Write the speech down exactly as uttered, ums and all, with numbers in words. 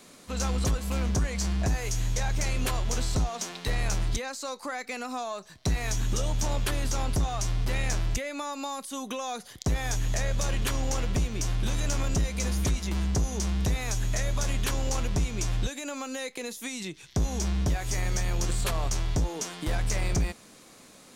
Cause I was always flipping bricks. Hey, yeah, I came up with a sauce. Damn, yeah, I saw crack in the halls. Damn, Lil Pump is on top. Damn, gave my mom two Glocks. Damn, everybody do wanna be me. Looking at my neck and it's Fiji. Ooh, damn, everybody do wanna be me. Looking at my neck and it's Fiji. Ooh, yeah, I came in with a saw. Ooh, yeah, I came in.